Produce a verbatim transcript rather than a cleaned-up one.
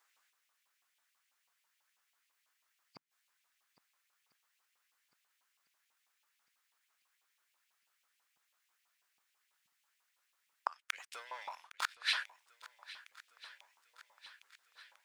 Esto